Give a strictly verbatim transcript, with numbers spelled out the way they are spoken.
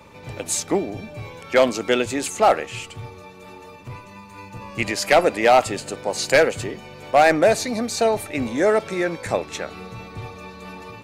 At school, John's abilities flourished. He discovered the artist of posterity by immersing himself in European culture.